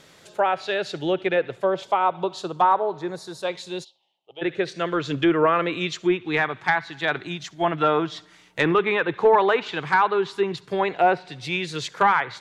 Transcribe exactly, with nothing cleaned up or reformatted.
Process of looking at the first five books of the Bible, Genesis, Exodus, Leviticus, Numbers, and Deuteronomy. Each week we have a passage out of each one of those and looking at the correlation of how those things point us to Jesus Christ.